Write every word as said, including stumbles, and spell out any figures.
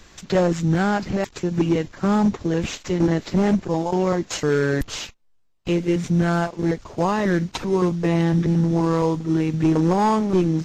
does not have to be accomplished in a temple or church. It is not required to abandon worldly belongings